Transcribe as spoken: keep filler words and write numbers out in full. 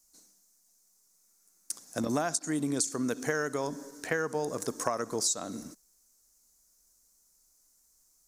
And the last reading is from the parable of the prodigal son.